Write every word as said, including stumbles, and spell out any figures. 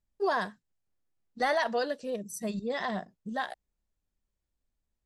ايوه. لا لا، بقول لك هي سيئه، لا.